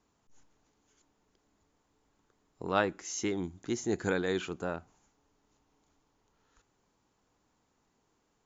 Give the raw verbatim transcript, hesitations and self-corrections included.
лайк семь песня короля и шута